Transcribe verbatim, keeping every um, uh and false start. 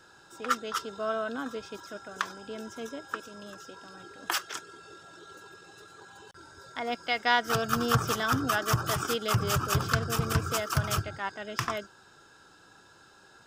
বেশি বড় না বেশি ছোট না, মিডিয়াম সাইজের কেটে নিয়েছি টমেটো। আর একটা গাজর নিয়েছিলাম, গাজরটা ছিলে দিয়ে পরিষ্কার করে নিয়েছি। এখন একটা কাটারের সাহায্যে